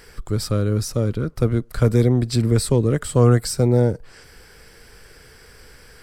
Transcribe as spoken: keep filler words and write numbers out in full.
vesaire vesaire. Tabii kaderin bir cilvesi olarak sonraki sene